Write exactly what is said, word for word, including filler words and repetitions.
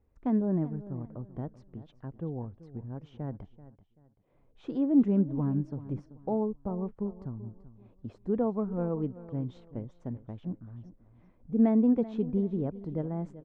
Kendall never thought of that speech afterwards with Harshad. She even dreamed once of this all-powerful Tom. He stood over her with clenched fists and flashing eyes, demanding that she divvy up to the last